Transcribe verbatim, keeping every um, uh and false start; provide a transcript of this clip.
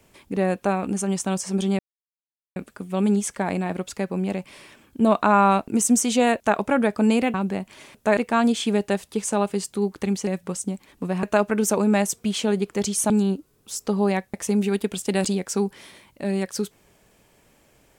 kde ta nezaměstnanost je samozřejmě jako velmi nízká i na evropské poměry. No a myslím si, že ta opravdu jako nejradnábě, ta radikálnější větev těch salafistů, kterým se je v Bosně, ta opravdu zaujme spíše lidi, kteří sami z toho, jak, jak se jim v životě prostě daří, jak jsou, jak jsou